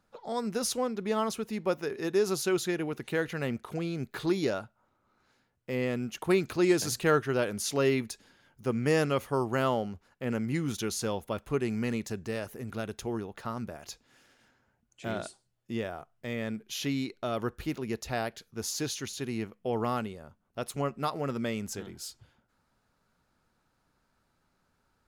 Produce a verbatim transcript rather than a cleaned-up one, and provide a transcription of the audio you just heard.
on this one, to be honest with you, but the, it is associated with a character named Queen Clea. And Queen Clea is this character that enslaved the men of her realm and amused herself by putting many to death in gladiatorial combat. Jeez. Uh, yeah, and she uh, repeatedly attacked the sister city of Orania. That's one, not one of the main cities.